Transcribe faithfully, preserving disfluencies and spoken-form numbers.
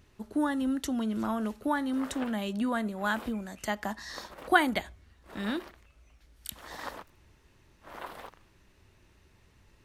Kuwa ni mtu mwenye maono, kuwa ni mtu unayejua ni wapi unataka kwenda. Mm?